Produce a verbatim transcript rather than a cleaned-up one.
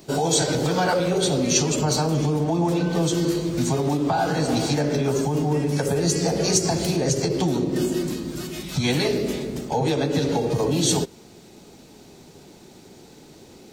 O sea que fue maravilloso, mis shows pasados fueron muy bonitos y fueron muy padres, mi gira anterior fue muy bonita, pero esta, esta gira, este tour, tiene obviamente el compromiso